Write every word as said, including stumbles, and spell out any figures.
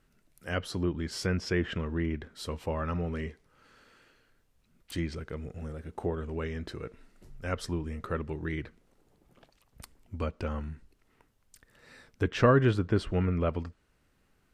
Absolutely sensational read so far, and I'm only, geez, like I'm only like a quarter of the way into it. Absolutely incredible read. But um, the charges that this woman leveled